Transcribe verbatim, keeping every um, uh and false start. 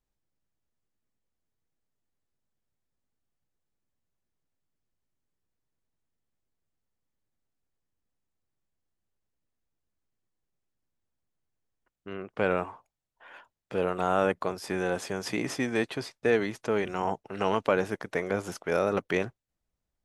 Mm, pero, pero nada de consideración. Sí, sí, de hecho sí te he visto y no, no me parece que tengas descuidada la piel.